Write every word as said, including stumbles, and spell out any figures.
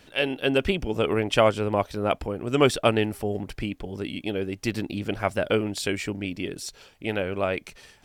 And and the people that were in charge of the marketing at that point were the most uninformed people that, you know, they didn't even have their own social medias, you know, like...